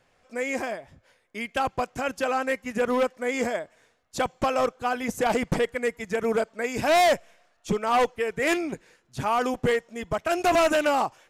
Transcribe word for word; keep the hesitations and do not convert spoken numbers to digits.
नहीं है, ईटा पत्थर चलाने की जरूरत नहीं है, चप्पल और काली स्याही फेंकने की जरूरत नहीं है। चुनाव के दिन झाड़ू पे इतनी बटन दबा देना